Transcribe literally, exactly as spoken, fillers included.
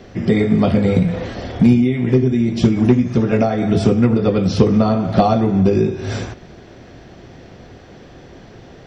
மகனே, நீயே விடுகதையை சொல் விடுவித்து விடடா என்று சொன்னபொழுது அவன் சொன்னான், காலுண்டு.